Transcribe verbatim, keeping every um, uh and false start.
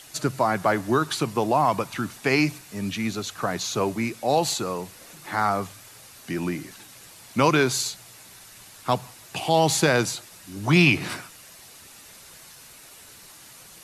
justified by works of the law, but through faith in Jesus Christ. So we also have believed. Notice how Paul says, we.